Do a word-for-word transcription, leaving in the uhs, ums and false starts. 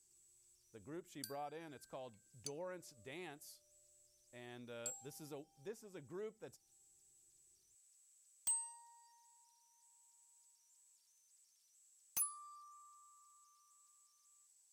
The group she brought in, it's called Dorrance Dance, and uh, this is a this is a group that's